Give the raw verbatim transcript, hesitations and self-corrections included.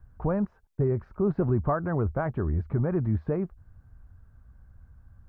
Quince, they exclusively partner with factories committed to safe,